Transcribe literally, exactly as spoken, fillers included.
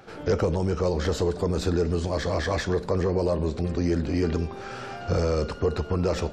экономикалық жасап жатқан мәселелеріміздің ашып жатқан жобаларымыздың елдің түкпір-түкпірінде ашып